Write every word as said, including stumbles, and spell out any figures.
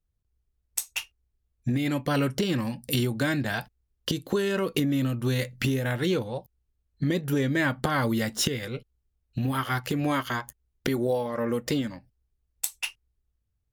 Nino pa lutino i Uganda kikwero i nino dwe pyera aryo me dwe me apar wiye acel mwaka ki mwaka pi woro lutino.